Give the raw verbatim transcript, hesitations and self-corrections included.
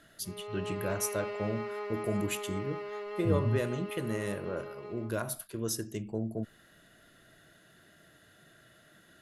no sentido de gastar com o combustível, e uhum. obviamente, né, o gasto que você tem com o combustível